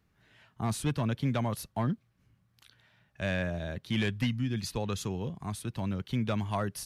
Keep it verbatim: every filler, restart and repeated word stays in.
Ensuite, on a Kingdom Hearts un, euh, qui est le début de l'histoire de Sora. Ensuite, on a Kingdom Hearts